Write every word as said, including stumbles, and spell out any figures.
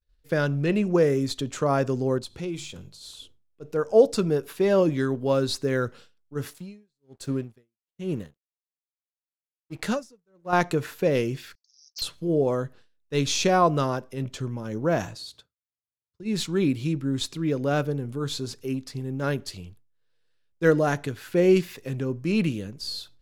found many ways to try the Lord's patience, but their ultimate failure was their refusal to invade Canaan. Because of their lack of faith, God swore, "They shall not enter my rest." Please read Hebrews three eleven and verses eighteen and nineteen. Their lack of faith and obedience